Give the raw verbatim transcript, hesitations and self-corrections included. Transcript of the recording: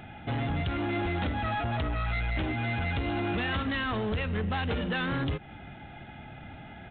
Well, now everybody's done